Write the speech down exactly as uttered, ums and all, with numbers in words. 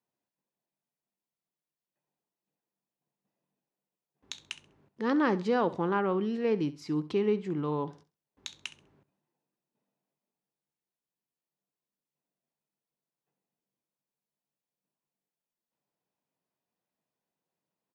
Ghana jẹ́ ọ̀kan lára orílẹ̀-èdè tí ó kéré jùlọ.